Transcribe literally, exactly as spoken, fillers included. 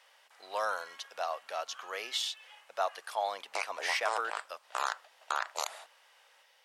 learned about God's grace, about the calling to become a shepherd of